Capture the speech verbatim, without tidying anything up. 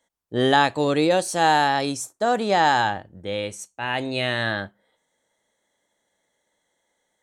La curiosa historia de España.